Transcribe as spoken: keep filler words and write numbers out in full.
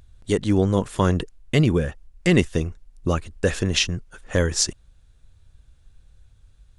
Yet you will not find anywhere anything like a definition of heresy.